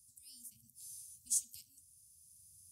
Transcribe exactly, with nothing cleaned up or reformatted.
breathing. You should get